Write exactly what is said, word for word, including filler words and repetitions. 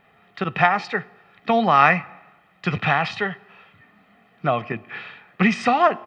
To the pastor. Don't lie. To the pastor. No, I'm kidding. But he saw it.